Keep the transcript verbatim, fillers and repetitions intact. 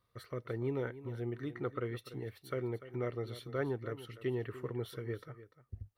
Посла Танина незамедлительно провести неофициальное пленарное заседание для обсуждения реформы Совета.